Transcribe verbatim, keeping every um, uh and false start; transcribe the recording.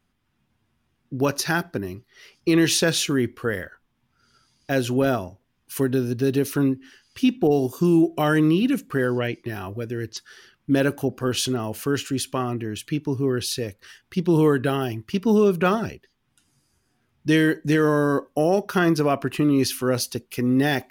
what's happening. Intercessory prayer as well for the, the different people who are in need of prayer right now, whether it's medical personnel, first responders, people who are sick, people who are dying, people who have died. There, there are all kinds of opportunities for us to connect